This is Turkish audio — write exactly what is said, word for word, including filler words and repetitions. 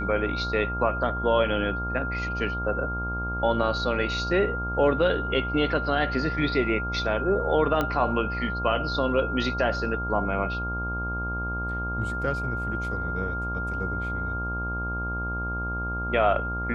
Böyle işte kulaktan kulağa oynanıyordu falan küçük çocuklara. Ondan sonra işte orada etkinliğe katılan herkese flüt hediye etmişlerdi. Oradan kalma bir flüt vardı. Sonra müzik derslerinde kullanmaya başladım. Müzik derslerinde flüt çalınıyordu, evet. Hatırladım şimdi. Ya